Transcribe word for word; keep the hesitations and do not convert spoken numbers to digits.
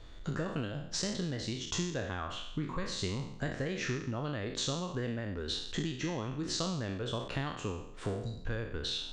The governor sent a message to the House requesting that they should nominate some of their members to be joined with some members of council for the purpose.